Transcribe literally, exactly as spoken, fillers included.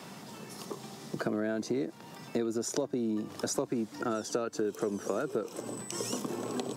We'll come around here. It was a sloppy, a sloppy uh, start to problem five, but